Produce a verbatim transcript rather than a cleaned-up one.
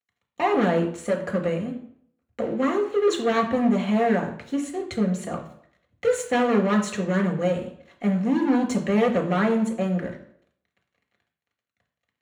All right, said Kobe. But while he was wrapping the hare up, he said to himself, this fellow wants to run away and leave me to bear the lion's anger.